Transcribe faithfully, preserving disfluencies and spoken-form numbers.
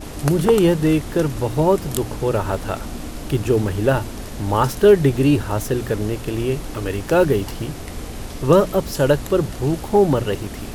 मुझे यह देखकर बहुत दुख हो रहा था कि जो महिला मास्टर डिग्री हासिल करने के लिए अमेरिका गई थी, वह अब सड़क पर भूखों मर रही थी।